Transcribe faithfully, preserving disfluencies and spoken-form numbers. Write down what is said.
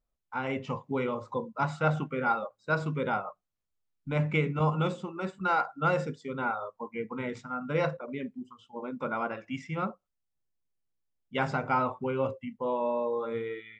ha hecho juegos, con, ha, se ha superado, se ha superado. No es que, no, no es, un- no es una, no ha decepcionado, porque poner el San Andreas también puso en su momento la vara altísima y ha sacado juegos tipo